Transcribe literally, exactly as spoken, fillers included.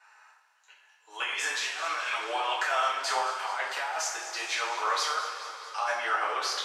Ladies and gentlemen, welcome to our podcast, The Digital Grocer. I'm your host,